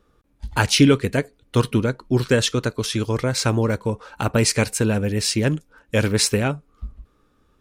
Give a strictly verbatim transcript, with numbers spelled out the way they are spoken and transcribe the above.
Atxiloketak, torturak, urte askotako zigorra Zamorako apaizkartzela berezian, erbestea...